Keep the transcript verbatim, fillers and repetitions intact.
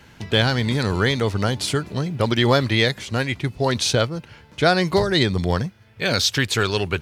I mean, you know, rained overnight, certainly. W M D X ninety-two point seven. John and Gordy in the morning. Yeah, streets are a little bit